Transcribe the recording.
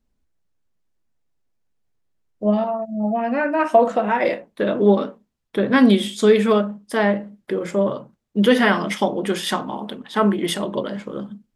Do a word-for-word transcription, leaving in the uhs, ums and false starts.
哇哇，那那好可爱耶！对我，对，那你所以说在比如说你最想养的宠物就是小猫，对吗？相比于小狗来说的话。